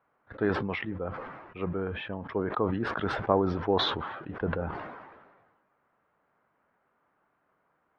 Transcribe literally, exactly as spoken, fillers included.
Jak to jest możliwe, żeby się człowiekowi iskry sypały z włosów itd.